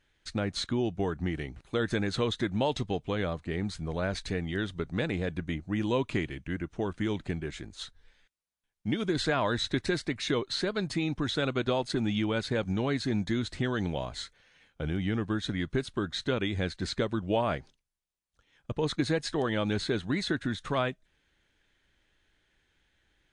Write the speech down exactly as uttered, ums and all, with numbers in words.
Night's school board meeting. Clairton has hosted multiple playoff games in the last ten years, but many had to be relocated due to poor field conditions. New this hour, statistics show seventeen percent of adults in the U S have noise-induced hearing loss. A new University of Pittsburgh study has discovered why. A Post-Gazette story on this says researchers tried